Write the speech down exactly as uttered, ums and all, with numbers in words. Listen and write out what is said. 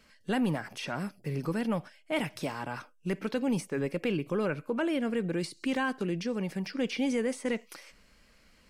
La minaccia per il governo era chiara. Le protagoniste dai capelli color arcobaleno avrebbero ispirato le giovani fanciulle cinesi ad essere